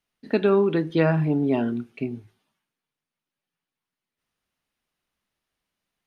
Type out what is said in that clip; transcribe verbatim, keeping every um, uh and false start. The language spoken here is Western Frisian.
It kado dat hja him jaan kin.